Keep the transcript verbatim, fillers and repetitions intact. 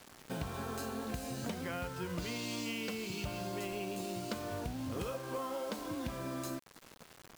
got to meet me up on